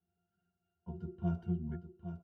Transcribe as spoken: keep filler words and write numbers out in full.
of the pattern with the pattern.